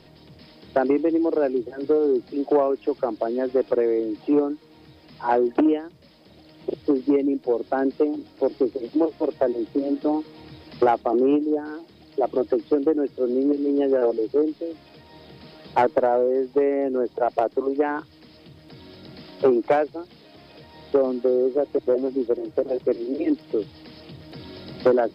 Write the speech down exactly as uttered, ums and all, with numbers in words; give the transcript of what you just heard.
También venimos realizando de cinco a ocho campañas de prevención al día. Esto es bien importante porque seguimos fortaleciendo la familia, la protección de nuestros niños, niñas y adolescentes a través de nuestra patrulla en casa, donde es atendemos diferentes requerimientos de las